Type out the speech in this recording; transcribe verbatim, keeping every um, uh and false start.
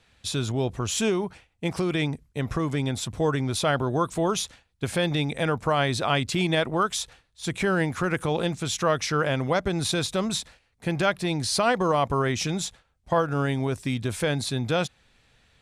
will pursue, including improving and supporting the cyber workforce, defending enterprise I T networks, securing critical infrastructure and weapons systems, conducting cyber operations, partnering with the defense industry.